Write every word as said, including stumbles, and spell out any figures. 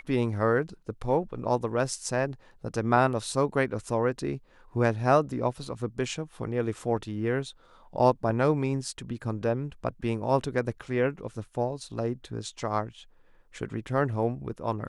being heard, the Pope and all the rest said that a man of so great authority, who had held the office of a bishop for nearly forty years, ought by no means to be condemned, but being altogether cleared of the faults laid to his charge, should return home with honor.